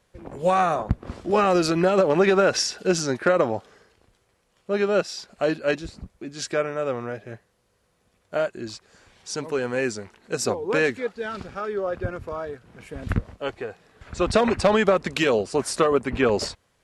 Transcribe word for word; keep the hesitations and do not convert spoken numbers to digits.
Wow. Wow, there's another one. Look at this. This is incredible. Look at this. I, I just, we just got another one right here. That is simply amazing. It's so a big... Let's get down to how you identify a chanterelle. Okay. So tell me, tell me about the gills. Let's start with the gills.